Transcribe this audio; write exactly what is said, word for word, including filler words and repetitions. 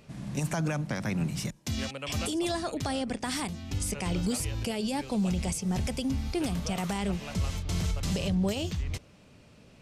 Instagram Toyota Indonesia. Inilah upaya bertahan, sekaligus gaya komunikasi marketing dengan cara baru. B M W